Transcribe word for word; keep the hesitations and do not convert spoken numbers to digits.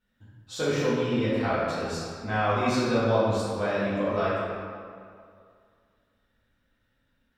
social media characters. Now, these are the ones where you've got like